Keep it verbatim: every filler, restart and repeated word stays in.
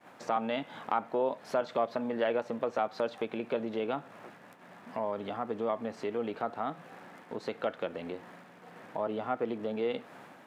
सामने आपको सर्च का ऑप्शन मिल जाएगा। सिंपल से आप सर्च पे क्लिक कर दीजिएगा और यहाँ पे जो आपने सेलो लिखा था उसे कट कर देंगे और यहाँ पे लिख देंगे